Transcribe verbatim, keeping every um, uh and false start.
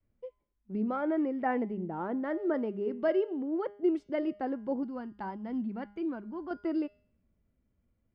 ವಿಮಾನ ನಿಲ್ದಾಣದಿಂದ ನನ್ನ ಮನೆಗೆ ಬರೀ ಮೂವತ್ತು ನಿಮಿಷದಲ್ಲಿ ತಲುಪಬಹುದು ಅಂತ ನಂಗೆ ಇವತ್ತಿನವರೆಗೂ ಗೊತ್ತಿರಲಿಲ್ಲ.